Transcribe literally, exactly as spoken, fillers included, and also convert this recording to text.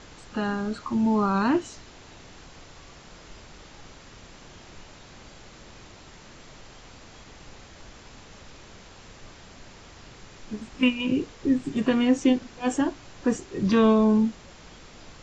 estados como as, sí, es- yo también estoy en tu casa, pues yo